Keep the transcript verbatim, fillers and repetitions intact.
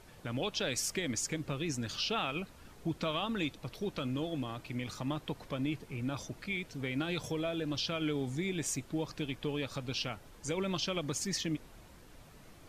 למרות שההסכם, הסכם פריז, נכשל, הוא תרם להתפתחות הנורמה כי מלחמה תוקפנית אינה חוקית ואינה יכולה למשל להוביל לסיפוח טריטוריה חדשה. זהו למשל הבסיס ש...